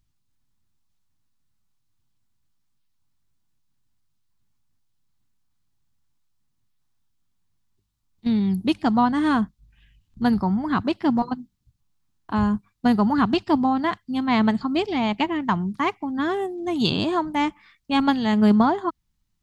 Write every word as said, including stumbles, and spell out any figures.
Ừ, biết carbon đó ha. Mình cũng muốn học biết carbon. Ờ, mình cũng muốn học biết carbon á, nhưng mà mình không biết là các cái động tác của nó nó dễ không ta. Nha, mình là người mới thôi.